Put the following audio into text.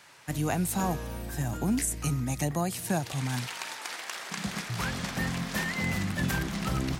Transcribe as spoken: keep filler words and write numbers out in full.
Radio M V, für uns in Meckelburg-Vorpommern.